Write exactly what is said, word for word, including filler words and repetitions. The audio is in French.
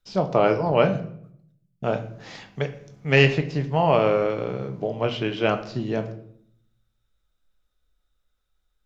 sûr, t'as raison, ouais. Ouais. Mais, mais effectivement, euh, bon, moi j'ai j'ai un petit, un